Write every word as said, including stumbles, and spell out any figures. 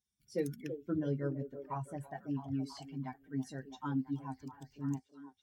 So you're familiar with the process that we use to conduct research on behalf of procurement.